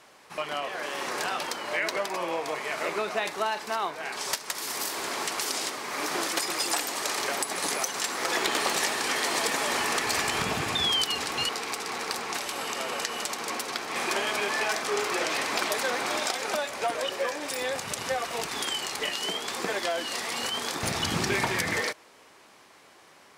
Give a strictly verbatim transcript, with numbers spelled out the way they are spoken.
Oh, no. There it is. No. There, there, go, go, go, go. Yeah, there goes that glass now. Yeah. Douglas, go in there. Be careful. Yes. Get it, guys.